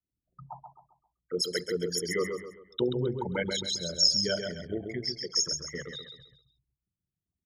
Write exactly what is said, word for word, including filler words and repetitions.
Respecto al exterior, todo el comercio se hacía en buques extranjeros.